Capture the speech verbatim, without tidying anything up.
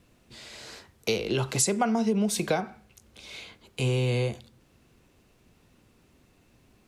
Eh, los que sepan más de música, eh,